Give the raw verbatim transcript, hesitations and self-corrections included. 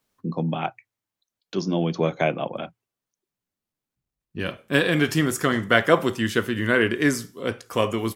and come back. Doesn't always work out that way. Yeah, and the team that's coming back up with you, Sheffield United, is a club that was